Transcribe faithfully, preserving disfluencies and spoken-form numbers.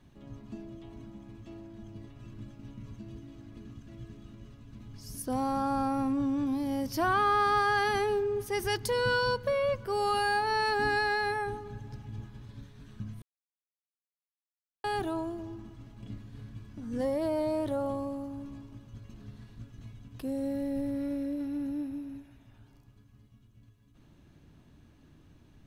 Sometimes it's a too big world, little, little girl.